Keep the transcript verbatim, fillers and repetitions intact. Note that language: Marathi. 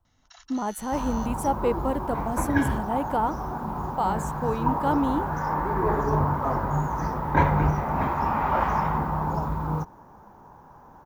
माझा हिंदीचा पेपर तपासून झालाय का? पास होईन का मी?